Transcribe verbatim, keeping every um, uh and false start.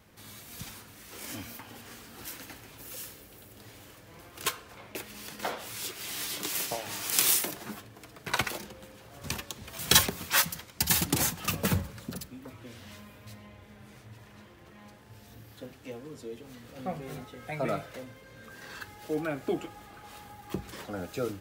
Kéo ở dưới trong anh không, anh không rồi. Ôm này tụt. Con này là trơn.